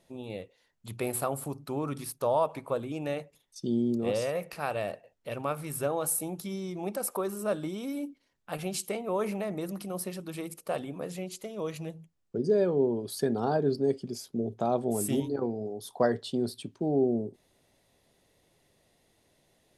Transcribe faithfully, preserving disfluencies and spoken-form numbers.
é, de pensar um futuro distópico ali, né? Sim, nossa. É, cara, era uma visão assim que muitas coisas ali a gente tem hoje, né? Mesmo que não seja do jeito que tá ali, mas a gente tem hoje, né? Pois é, os cenários, né, que eles montavam ali, né, Sim. uns quartinhos, tipo,